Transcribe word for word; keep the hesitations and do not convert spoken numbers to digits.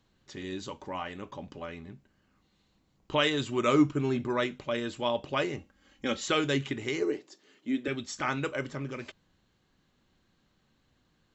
tears or crying or complaining. Players would openly berate players while playing, you know, so they could hear it. You, they would stand up every time they got a